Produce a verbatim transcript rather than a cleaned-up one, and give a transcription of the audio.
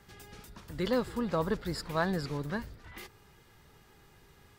Delajo ful dobre preiskovalne zgodbe.